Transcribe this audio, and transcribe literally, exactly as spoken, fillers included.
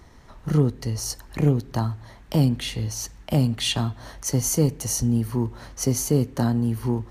Routes, ruta, anxious, anxia, sesete niveau, seseta niveau,